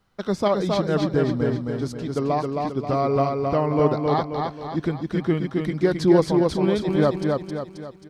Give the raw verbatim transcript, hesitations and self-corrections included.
Check us out each and every day, man. man. Just keep the lock, keep the dialogue, download the app. You can, you can, you can, you can get to us on TuneIn if you have to.